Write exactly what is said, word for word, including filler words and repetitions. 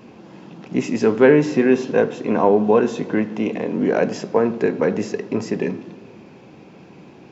This is A very serious lapse in our border security and we are disappointed by this incident